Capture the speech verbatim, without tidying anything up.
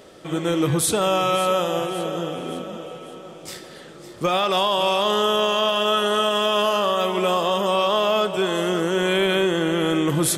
بن الحسين وعلى أولاد الحسين